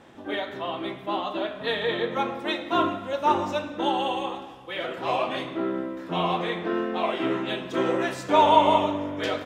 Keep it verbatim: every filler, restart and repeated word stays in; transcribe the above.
We are coming, Father Abraham, three hundred thousand more. We are coming, coming, our union to restore. We are